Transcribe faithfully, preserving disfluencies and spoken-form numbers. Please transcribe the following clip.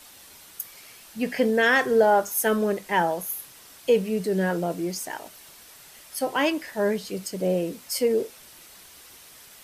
You cannot love someone else if you do not love yourself. So I encourage you today to